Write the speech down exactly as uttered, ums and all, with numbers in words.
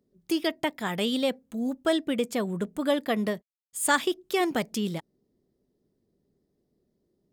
വൃത്തികെട്ട കടയിലെ പൂപ്പൽ പിടിച്ച ഉടുപ്പുകൾ കണ്ട് സഹിക്കാൻ പറ്റിയില്ല.